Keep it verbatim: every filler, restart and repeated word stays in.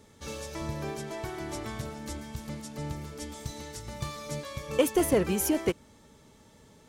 Este servicio te